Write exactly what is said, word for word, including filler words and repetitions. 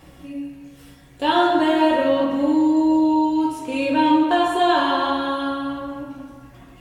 Tambero